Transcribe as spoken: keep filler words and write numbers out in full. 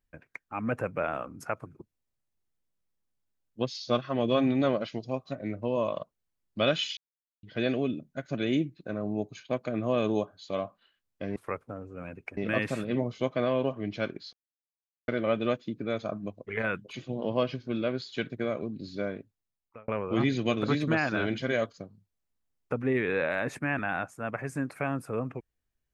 عامة بقى من ساعة ما- بص الصراحة موضوع إن أنا مبقاش متوقع إن هو بلاش، خلينا نقول أكتر لعيب أنا ما كنتش متوقع إن هو يروح الصراحة. اتفرجت على الزمالك يعني أكتر ماشي. لعيب ما كنتش متوقع إن هو يروح بن شرقي الصراحة. شرقي لغاية دلوقتي كده ساعات بف- بجد بشوفه وهو شوف لابس تيشيرت كده أقول إزاي. استغرب ده. وزيزو برضه طب زيزو، بس اشمعنى؟ بن شرقي أكتر. طب ليه اشمعنى؟ اصل انا بحس ان انتوا فعلا صدمتوا